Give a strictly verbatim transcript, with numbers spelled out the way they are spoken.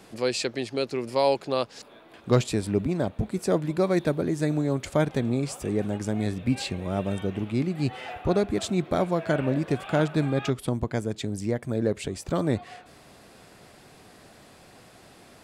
dwadzieścia pięć metrów, dwa okna. Goście z Lubina póki co w ligowej tabeli zajmują czwarte miejsce, jednak zamiast bić się o awans do drugiej ligi, podopieczni Pawła Karmelity w każdym meczu chcą pokazać się z jak najlepszej strony.